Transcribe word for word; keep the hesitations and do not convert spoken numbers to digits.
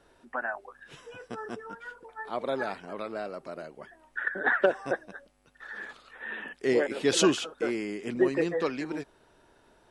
Un paraguas. ábrala, ábrala la paraguas. eh, bueno, Jesús, eh, el movimiento libre...